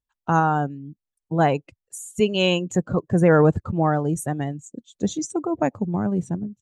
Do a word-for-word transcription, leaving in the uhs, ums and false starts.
um, like singing to because they were with Kimora Lee Simmons. Does she still go by Kimora Lee Simmons?